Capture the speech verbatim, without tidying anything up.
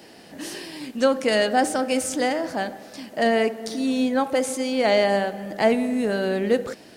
Donc euh, Vincent Gessler, euh, qui l'an passé a, a eu euh, le prix